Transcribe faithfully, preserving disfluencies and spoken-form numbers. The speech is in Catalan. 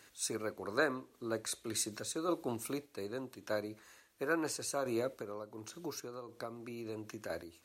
Si recordem, l'explicitació del conflicte identitari era necessària per a la consecució del canvi identitari.